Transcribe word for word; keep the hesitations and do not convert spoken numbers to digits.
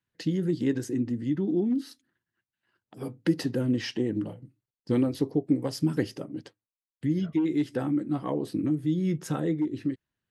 jedes Individuums, aber bitte da nicht stehen bleiben, sondern zu gucken, was mache ich damit? Wie Ja. gehe ich damit nach außen, ne? Wie zeige ich mich